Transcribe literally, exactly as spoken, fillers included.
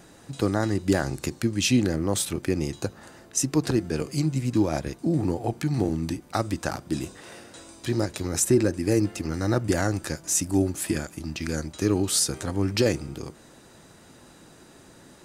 Quanto nane bianche più vicine al nostro pianeta, si potrebbero individuare uno o più mondi abitabili. Prima che una stella diventi una nana bianca, si gonfia in gigante rossa, travolgendo